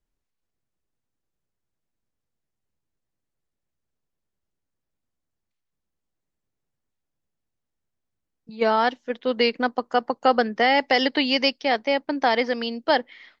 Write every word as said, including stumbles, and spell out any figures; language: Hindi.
यार फिर तो देखना पक्का पक्का बनता है। पहले तो ये देख के आते हैं अपन तारे जमीन पर,